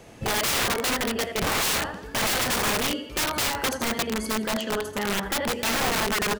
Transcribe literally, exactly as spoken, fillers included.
melakukan riset kedua adalah dari Tongkat Kosmetik Muslim Consumer Market di tahun dua ribu dua